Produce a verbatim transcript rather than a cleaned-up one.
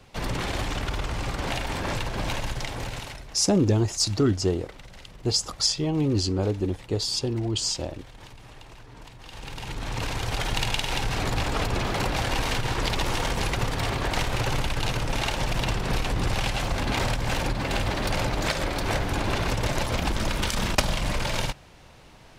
Sanda i tetteddu Lezzayer? D asteqsi i nezmer ad d-nefk ass-a n wussan.